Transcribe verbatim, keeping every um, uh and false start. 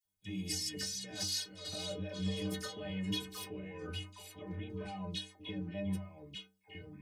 The success uh, that they have claimed for a rebound in menu